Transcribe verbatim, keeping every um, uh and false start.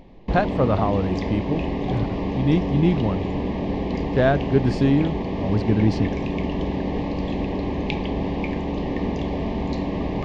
Pet for the holidays, people. You need you need one. Dad, good to see you. Always good to be seen.